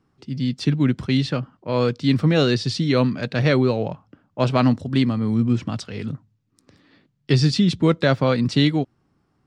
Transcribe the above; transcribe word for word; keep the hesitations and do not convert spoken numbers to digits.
i de tilbudte priser, og de informerede S S I om, at der herudover også var nogle problemer med udbudsmaterialet. S S I spurgte derfor Intego,